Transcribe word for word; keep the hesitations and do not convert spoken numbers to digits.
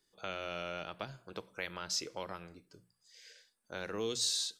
uh, apa untuk kremasi orang gitu. Terus